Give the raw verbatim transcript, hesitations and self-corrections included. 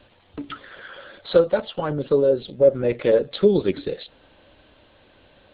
So that's why Mozilla's WebMaker tools exist.